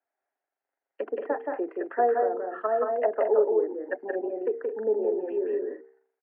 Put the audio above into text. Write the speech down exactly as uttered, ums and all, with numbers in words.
It is successful to program the highest ever audience of nearly six million viewers.